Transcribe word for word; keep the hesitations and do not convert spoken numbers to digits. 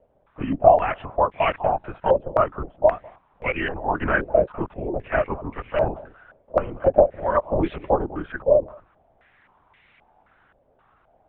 So you call Action Force Podcast to sponsor my group spot. Whether you're an organized high school team, a casual group of friends, playing pickup for a fully supported booster club.